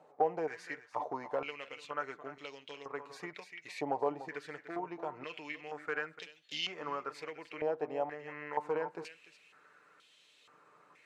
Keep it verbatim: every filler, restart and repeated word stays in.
corresponde, es decir, adjudicarle a una persona que cumpla con todos los requisitos. Hicimos dos licitaciones públicas, no tuvimos oferentes y en una tercera oportunidad teníamos un oferente.